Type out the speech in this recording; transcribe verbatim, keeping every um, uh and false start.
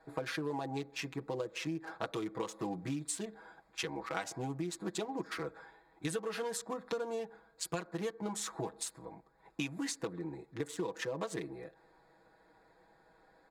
фальшивомонетчики, палачи, а то и просто убийцы. Чем ужаснее убийство, тем лучше. Изображены скульпторами с портретным сходством и выставлены для всеобщего обозрения.